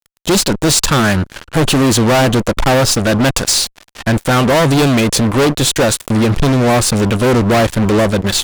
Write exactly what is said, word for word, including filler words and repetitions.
Just at this time Hercules arrived at the palace of Admetus, and found all the inmates in great distress for the impending loss of the devoted wife and beloved mistress.